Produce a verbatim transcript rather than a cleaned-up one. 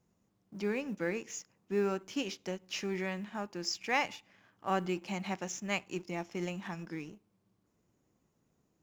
during breaks we will teach the children how to stretch or they can have a snack if they are feeling hungry